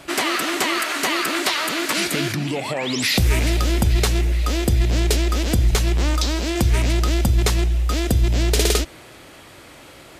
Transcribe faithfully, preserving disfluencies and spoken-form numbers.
and do the Harlem Shake.